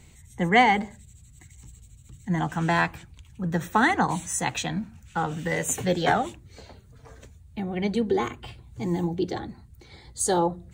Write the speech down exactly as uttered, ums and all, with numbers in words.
the red, and then I'll come back with the final section of this video, and we're gonna do black, and then we'll be done. So